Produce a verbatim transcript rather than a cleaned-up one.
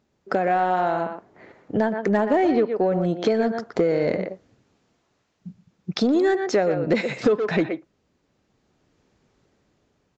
からな長い旅行に行けなくて気になっちゃうんでどっか行って。